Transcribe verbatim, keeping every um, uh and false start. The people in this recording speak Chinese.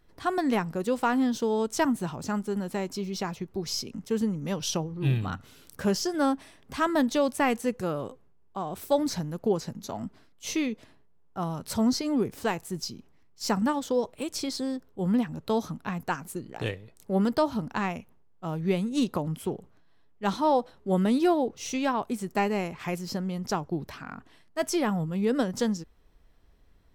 他们两个就发现说这样子好像真的再继续下去不行，就是你没有收入嘛、嗯、可是呢他们就在这个呃封城的过程中去呃重新 reflect 自己，想到说哎、欸，其实我们两个都很爱大自然，对，我们都很爱呃园艺工作，然后我们又需要一直待在孩子身边照顾他，那既然我们原本的正职